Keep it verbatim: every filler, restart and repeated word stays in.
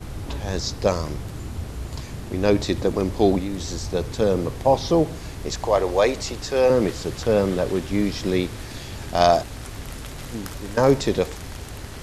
has done. We noted that when Paul uses the term apostle, it's quite a weighty term. It's a term that would usually uh, denoted a